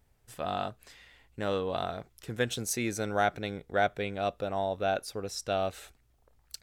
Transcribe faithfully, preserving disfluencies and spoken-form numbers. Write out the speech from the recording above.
uh, you know, uh, convention season wrapping wrapping up and all of that sort of stuff.